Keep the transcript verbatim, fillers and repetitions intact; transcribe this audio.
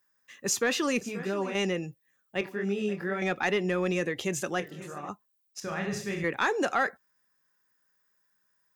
especially if you especially go in and, like for me, growing up, I didn't know any other kids that liked to draw. So I just figured, I'm the art